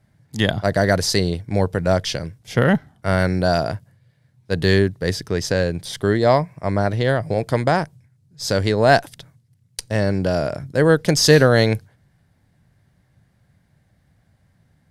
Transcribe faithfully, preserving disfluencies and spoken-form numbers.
Yeah. Like, I got to see more production. Sure. And uh, the dude basically said, screw y'all. I'm out of here. I won't come back. So he left. And uh, they were considering